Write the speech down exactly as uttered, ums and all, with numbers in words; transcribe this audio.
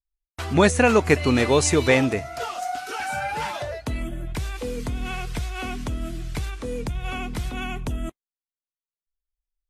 Muestra lo que tu negocio vende.